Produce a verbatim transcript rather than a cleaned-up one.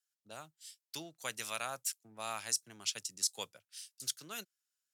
da? Tu cu adevărat, cumva, hai să spunem așa, te descoperi. Pentru că noi